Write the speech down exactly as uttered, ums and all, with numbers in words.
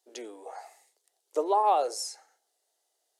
do. The laws